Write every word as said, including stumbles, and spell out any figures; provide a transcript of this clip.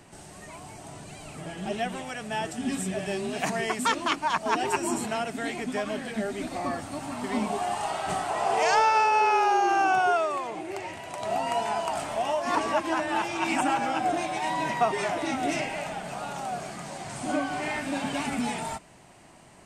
I never would imagine this, uh, the, the phrase, Alexis is not a very good demo derby card. To be, oh, look at that. He's not moving.